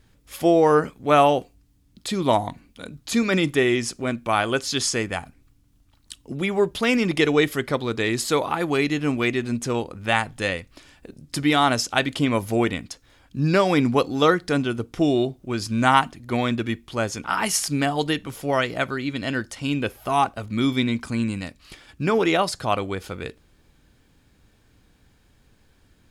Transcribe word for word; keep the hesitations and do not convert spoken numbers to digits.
for, well, too long. Too many days went by, let's just say that. We were planning to get away for a couple of days, so I waited and waited until that day. To be honest, I became avoidant. Knowing what lurked under the pool was not going to be pleasant. I smelled it before I ever even entertained the thought of moving and cleaning it. Nobody else caught a whiff of it.